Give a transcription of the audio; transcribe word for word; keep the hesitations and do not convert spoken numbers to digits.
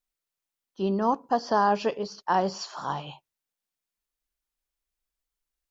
Die Nordpassage ist eisfrei.